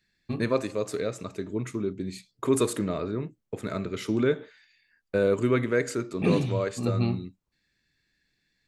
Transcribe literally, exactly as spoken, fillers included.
Hm? Nee, warte, ich war zuerst nach der Grundschule, bin ich kurz aufs Gymnasium, auf eine andere Schule, äh, rüber gewechselt und dort war ich dann Mhm.